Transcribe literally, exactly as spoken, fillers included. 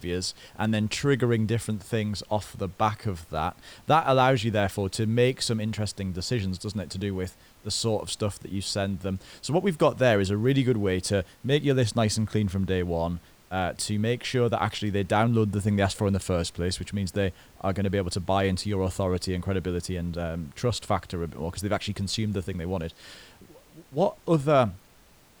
behaviors and then triggering different things off the back of that. That allows you, therefore, to make some interesting decisions, doesn't it, to do with the sort of stuff that you send them. So what we've got there is a really good way to make your list nice and clean from day one, uh, to make sure that actually they download the thing they asked for in the first place, which means they are going to be able to buy into your authority and credibility and um, trust factor a bit more because they've actually consumed the thing they wanted. What other